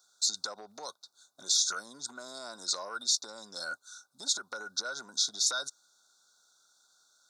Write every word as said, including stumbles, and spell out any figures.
is double booked, and a strange man is already staying there. Against her better judgment, she decides